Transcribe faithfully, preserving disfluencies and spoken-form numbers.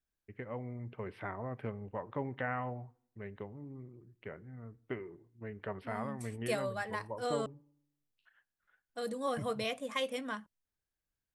Thì cái ông thổi sáo là thường võ công cao, mình cũng kiểu như là tự mình cầm sáo là Ừm, mình nghĩ là kiểu mình gọi có là võ ờ công. ờ đúng rồi, hồi bé thì hay thế mà.